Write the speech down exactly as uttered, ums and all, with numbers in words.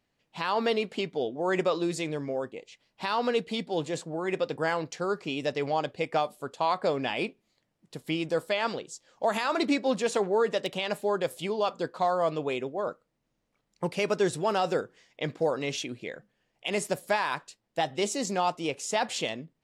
How many people worried about losing their mortgage? How many people just worried about the ground turkey that they want to pick up for taco night to feed their families? Or how many people just are worried that they can't afford to fuel up their car on the way to work? Okay, but there's one other important issue here, and it's the fact that this is not the exception,